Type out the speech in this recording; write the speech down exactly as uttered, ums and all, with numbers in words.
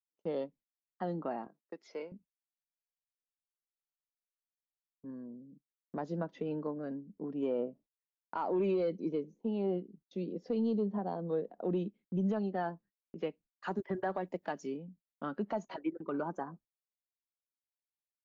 이렇게 하는 거야. 그치? 음, 마지막 주인공은 우리의, 아, 우리의 이제 생일, 주, 생일인 사람을, 우리 민정이가 이제 가도 된다고 할 때까지, 어, 끝까지 달리는 걸로 하자.